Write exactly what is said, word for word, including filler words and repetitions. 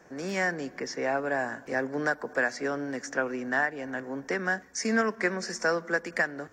ni que se abra alguna cooperación extraordinaria en algún tema, sino lo que hemos estado platicando